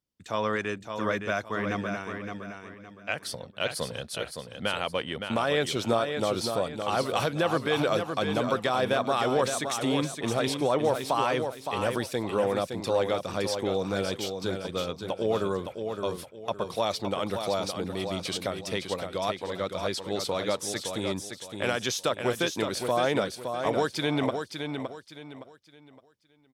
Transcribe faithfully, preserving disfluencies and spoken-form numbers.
We tolerated, tolerated the right back where number nine, number nine, number nine. Excellent, excellent answer. Excellent. Matt, how about you? My answer is not not as fun. I've never been a number guy that much. I wore sixteen in high school. I wore five in everything growing up until I got to high school, and then I just did the the order of of upperclassmen to underclassmen. Maybe just kind of take what I got when I got to high school. So I got sixteen, and I just stuck with it, and it was fine. I I worked it into my worked it into my worked it into my worked it into my